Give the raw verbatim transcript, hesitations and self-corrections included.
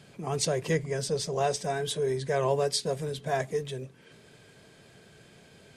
an onside kick against us the last time, so he's got all that stuff in his package. And